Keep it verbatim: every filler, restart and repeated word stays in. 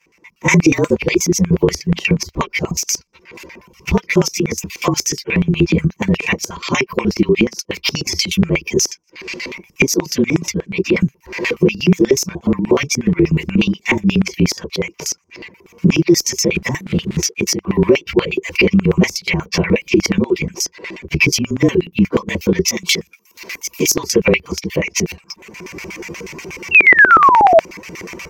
and the other places in the Voice of Insurance podcasts. Podcasting is the fastest growing medium and attracts a high quality audience of key decision makers. It's also an intimate medium where you, the listener, are right in the room with me and the interview subjects. Needless to say, that means it's a great way of getting your message out directly to an audience because you know you've got their full attention. It's also very cost effective.